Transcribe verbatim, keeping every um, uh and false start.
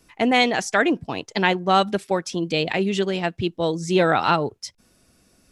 and then a starting point. And I love the fourteen day. I usually have people zero out